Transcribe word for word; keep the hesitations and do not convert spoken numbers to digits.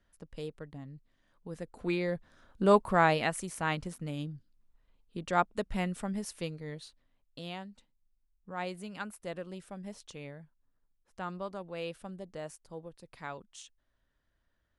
The paper then, with a queer, low cry as he signed his name. He dropped the pen from his fingers and, rising unsteadily from his chair, stumbled away from the desk towards the couch.